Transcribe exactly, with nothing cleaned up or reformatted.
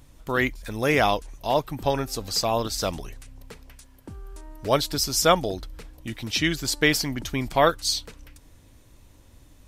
separate, and lay out all components of a solid assembly. Once disassembled, you can choose the spacing between parts,